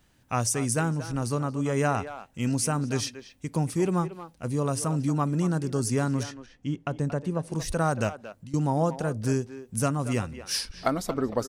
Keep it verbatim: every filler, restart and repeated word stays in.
Há seis anos, na zona do Iaiá, em Moçambique, e confirma a violação de uma menina de doze anos e a tentativa frustrada de uma outra de dezanove anos. A nossa preocupação